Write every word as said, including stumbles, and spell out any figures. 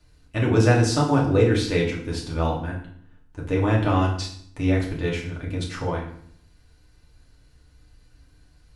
And it was at a somewhat later stage of this development that they went on to the expedition against Troy.